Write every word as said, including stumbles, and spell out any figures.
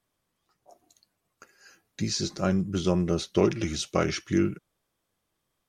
Dies ist ein besonders deutliches Beispiel